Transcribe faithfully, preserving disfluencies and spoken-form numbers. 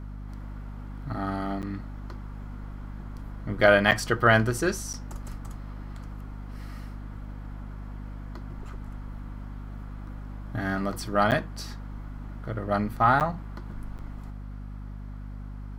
Um, we've got an extra parenthesis. And let's run it. Go to run file.